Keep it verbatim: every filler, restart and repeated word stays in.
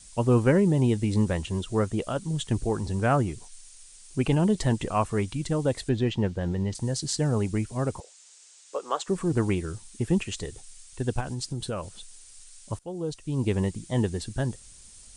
Although very many of these inventions were of the utmost importance and value, we cannot attempt to offer a detailed exposition of them in this necessarily brief article, but must refer the reader, if interested, to the patents themselves, a full list being given at the end of this appendix.